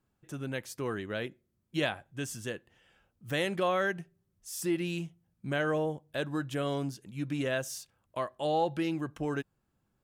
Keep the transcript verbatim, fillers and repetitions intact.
To the next story, right? Yeah, this is it. Vanguard, Citi, Merrill, Edward Jones, and U B S are all being reported